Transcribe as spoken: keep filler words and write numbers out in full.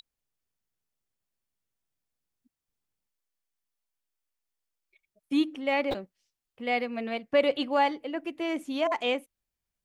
Sí, claro, claro, Manuel. Pero igual lo que te decía es